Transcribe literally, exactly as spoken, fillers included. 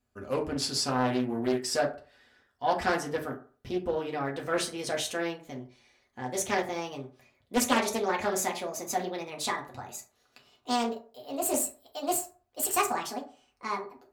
We're an open society where we accept all kinds of different people. You know, our diversity is our strength, and uh, this kind of thing. And this guy just didn't like homosexuals, and so he went in there and shot up the place. And and this is and this is successful, actually. Um,